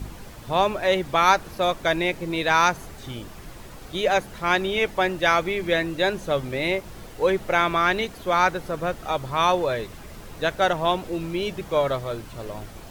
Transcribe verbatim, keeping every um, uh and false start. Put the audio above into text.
हम एहि बातसँ कनेक निराश छी कि स्थानीय पंजाबी व्यंजनसभमे ओहि प्रामाणिक स्वाद सभक अभाव अछि जकर हम उम्मीद कऽ रहल छलहुँ।